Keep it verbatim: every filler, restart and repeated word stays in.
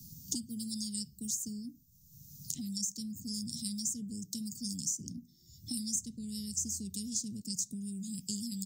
কি পরিমাণে রাগ করছে ও। হার্নেসটা আমি খুলে হার্নেসের বেল্টটা আমি খুলে নিয়েছিলাম, হার্নেসটা পরে রাখছি সোয়েটার হিসেবে কাজ করে ওর এই হার্নেস